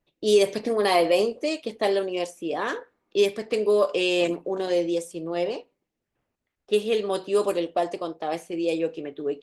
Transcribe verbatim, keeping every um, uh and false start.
Y después tengo una de veinte que está en la universidad. Y después tengo eh, uno de diecinueve, que es el motivo por el cual te contaba ese día yo que me tuve